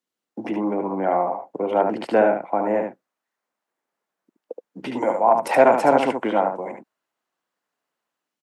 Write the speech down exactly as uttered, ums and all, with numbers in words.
Bilmiyorum ya. Özellikle, hani bilmiyorum abi. Terra Terra çok güzel bir oyun.